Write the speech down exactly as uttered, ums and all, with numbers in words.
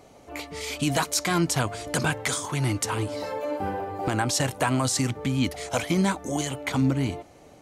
I ddatgan taw, dyma gychwyn ein taith. Mae'n amser dangos i'r byd yr hyn a wyr Cymru.